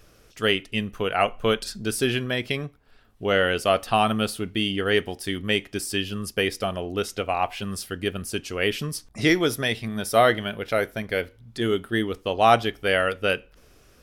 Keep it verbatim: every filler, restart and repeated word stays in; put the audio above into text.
straight input-output decision-making, whereas autonomous would be you're able to make decisions based on a list of options for given situations. He was making this argument, which I think I do agree with the logic there, that